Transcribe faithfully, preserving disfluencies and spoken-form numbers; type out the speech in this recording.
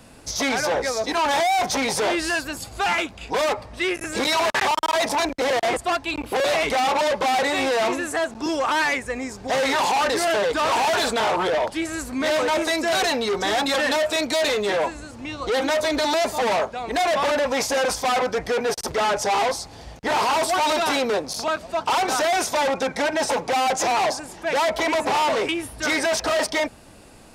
Jesus. Don't you don't have Jesus. Jesus is fake. Look. Jesus is he fake. Abides with him. He's fucking fake. God will abide in him. Jesus has blue eyes and he's blue. Hey, your heart is You're fake. Your heart is not real. Jesus is You have nothing good in you, man. You have nothing good in you. You have nothing to live for. You're not abundantly satisfied with the goodness of God's house. You're a house what full God? of demons. I'm God? satisfied with the goodness of God's house. God came upon me. Jesus Christ came